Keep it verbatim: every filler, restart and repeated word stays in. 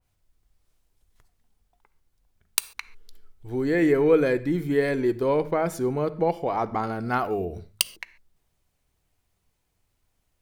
Ŋu yeyewo le D V L dɔwɔƒea siwo mekpɔ xɔ agbalẽ na o.